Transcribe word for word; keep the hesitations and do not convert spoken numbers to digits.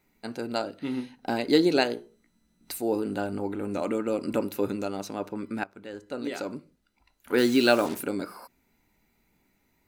Inte hundar. Mm. Uh, jag gillar två hundar någorlunda. Och då de, de två hundarna som var på, med på dejten liksom. Yeah. Och jag gillar dem för de är